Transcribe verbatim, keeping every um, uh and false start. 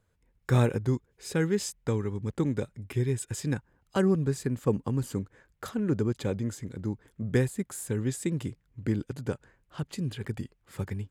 Car ꯑꯗꯨ service ꯇꯧꯔꯕ ꯃꯇꯨꯡꯗ ꯒꯦꯔꯦꯖ ꯑꯁꯤꯅ ꯑꯔꯣꯟꯕ ꯁꯦꯟꯐꯝ ꯑꯃꯁꯨꯡ ꯈꯟꯂꯨꯗꯕ ꯆꯥꯗꯤꯡꯁꯤꯡ ꯑꯗꯨ ꯕꯦꯁꯤꯛ ꯁꯔꯚꯤꯁꯤꯡꯒꯤ ꯕꯤꯜ ꯑꯗꯨꯗ ꯍꯥꯞꯆꯤꯟꯗ꯭ꯔꯒꯗꯤ ꯐꯒꯅꯤ꯫